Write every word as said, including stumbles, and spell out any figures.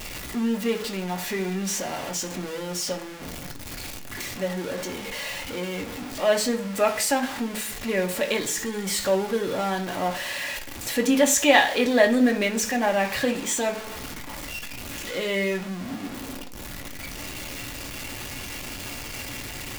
udvikling og følelser og sådan noget, som, hvad hedder det, øh, også vokser. Hun bliver jo forelsket i skovridderen, og fordi der sker et eller andet med mennesker, når der er krig, så øh,